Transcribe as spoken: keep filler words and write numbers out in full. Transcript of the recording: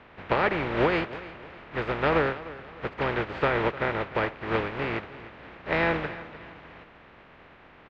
Body weight is another that's going to decide what kind of bike you really need. And